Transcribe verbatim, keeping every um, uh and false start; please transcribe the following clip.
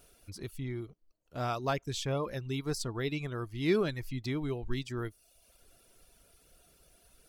If you uh, like the show, and leave us a rating and a review. And if you do, we will read your review.